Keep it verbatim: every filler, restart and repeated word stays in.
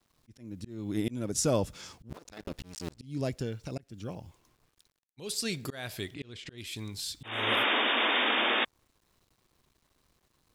thing to do in and of itself. What type of pieces do you like to I like to draw? Mostly graphic illustrations. You know,